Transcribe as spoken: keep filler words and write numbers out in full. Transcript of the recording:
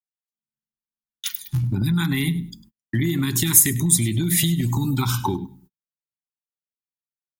La même année, lui et Mathias épousent les deux filles du comte d'Arco.